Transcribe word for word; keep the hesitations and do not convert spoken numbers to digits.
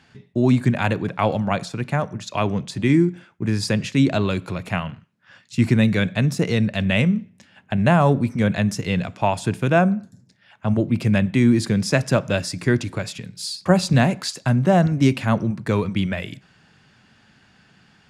or you can add it without on Wrightsford account, which is I want to do, which is essentially a local account. So you can then go and enter in a name, and now we can go and enter in a password for them. And what we can then do is go and set up their security questions. Press next, and then the account will go and be made.